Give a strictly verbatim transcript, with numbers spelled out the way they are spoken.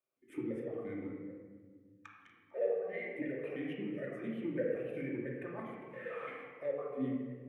zu befragen. Die Location an sich, und der Pächter den weggemacht, aber die